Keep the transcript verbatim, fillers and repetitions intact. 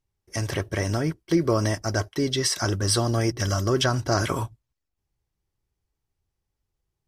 Entreprenoj pli bone adaptiĝis al bezonoj de la loĝantaro.